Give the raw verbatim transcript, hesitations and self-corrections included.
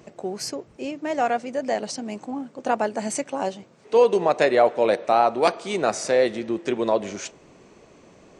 curso e melhora a vida delas também com o trabalho da reciclagem. Todo o material coletado aqui na sede do Tribunal de Justiça